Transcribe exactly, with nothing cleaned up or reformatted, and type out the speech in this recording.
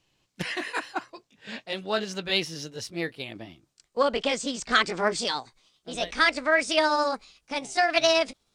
And what is the basis of the smear campaign? Well, because he's controversial. He's a controversial conservative.